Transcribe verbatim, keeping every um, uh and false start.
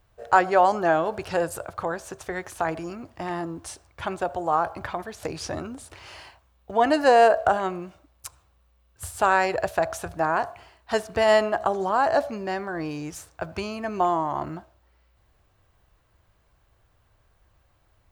Uh, you all know, because of course it's very exciting and comes up a lot in conversations. One of the um, side effects of that has been a lot of memories of being a mom